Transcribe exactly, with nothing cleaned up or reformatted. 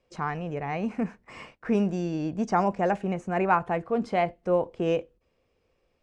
anni direi, quindi diciamo che alla fine sono arrivata al concetto che